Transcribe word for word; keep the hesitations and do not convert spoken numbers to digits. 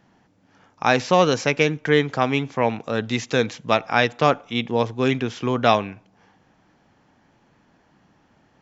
I saw the second train coming from a distance but I thought it was going to slow down